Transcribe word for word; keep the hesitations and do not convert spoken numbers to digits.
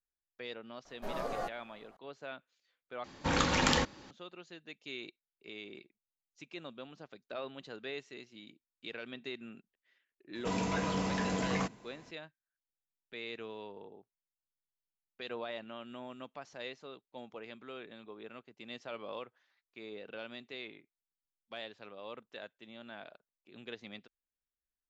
pero no se mira que se haga mayor cosa. Pero nosotros es de que eh, sí que nos vemos afectados muchas veces y, y realmente lo que más nos afecta es la delincuencia, pero, pero vaya, no, no, no pasa eso, como por ejemplo en el gobierno que tiene El Salvador, que realmente, vaya, El Salvador ha tenido una, un crecimiento